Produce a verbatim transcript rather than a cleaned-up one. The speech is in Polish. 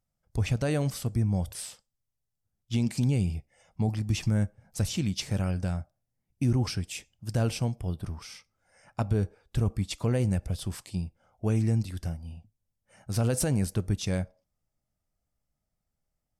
posiadają w sobie moc. Dzięki niej moglibyśmy zasilić Heralda i ruszyć w dalszą podróż, aby tropić kolejne placówki Weyland-Yutani. Zalecenie zdobycie